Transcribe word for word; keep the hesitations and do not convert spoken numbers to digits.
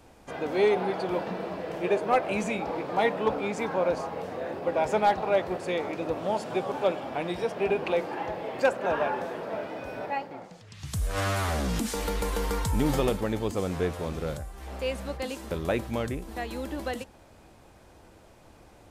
The way in which you look, it is not easy. It might look easy for us, but as an actor I could say it is the most difficult, and he just did it like, just like that. Thank you. News all twenty-four seven ಬೇಕು ಅಂದ್ರೆ Facebook ಅಲ್ಲಿ like ಮಾಡಿ, YouTube ಅಲ್ಲಿ